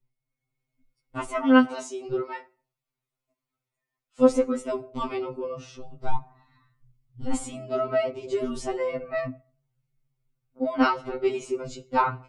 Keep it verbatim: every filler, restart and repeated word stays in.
Passiamo all'altra sindrome. Forse questa è un po' meno conosciuta. La sindrome di Gerusalemme. Un'altra bellissima città